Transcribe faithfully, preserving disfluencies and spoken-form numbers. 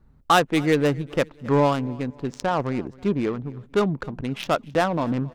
I figure that he kept drawing against his salary at the studio until the film company shut down on him.